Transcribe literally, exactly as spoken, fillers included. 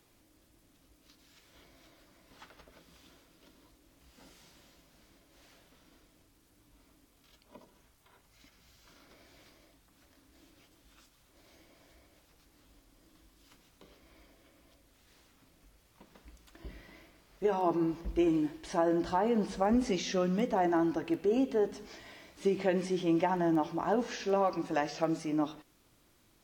Wir haben den Psalm dreiundzwanzig schon miteinander gebetet. Sie können sich ihn gerne nochmal aufschlagen. Vielleicht haben Sie noch